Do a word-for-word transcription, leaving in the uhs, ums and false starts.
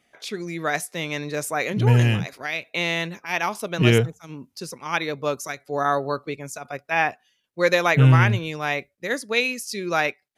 truly resting and just like enjoying Man. life, right? And I had also been listening yeah. some, to some audiobooks like four hour work week and stuff like that, where they're like mm. reminding you like there's ways to like